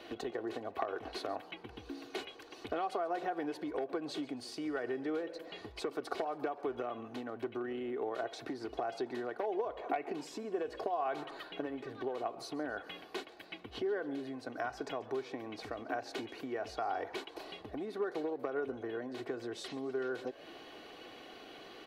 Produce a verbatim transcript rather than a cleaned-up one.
you take everything apart, so. And also I like having this be open so you can see right into it. So if it's clogged up with um, you know, debris or extra pieces of plastic, you're like, oh look, I can see that it's clogged, and then you can blow it out with some air. Here I'm using some acetal bushings from S D P S I. And these work a little better than bearings because they're smoother.